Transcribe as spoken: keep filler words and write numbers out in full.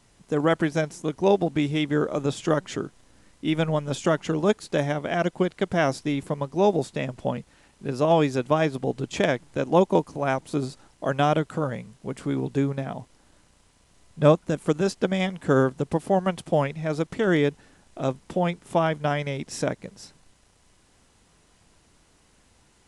that represents the global behavior of the structure. Even when the structure looks to have adequate capacity from a global standpoint, it is always advisable to check that local collapses are not occurring, which we will do now. Note that for this demand curve, the performance point has a period of zero point five nine eight seconds.